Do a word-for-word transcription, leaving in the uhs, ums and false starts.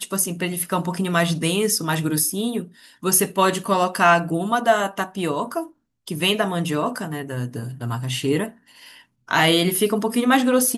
tipo assim, para ele ficar um pouquinho mais denso, mais grossinho, você pode colocar a goma da tapioca, que vem da mandioca, né, da, da, da macaxeira. Aí ele fica um pouquinho mais grossinho.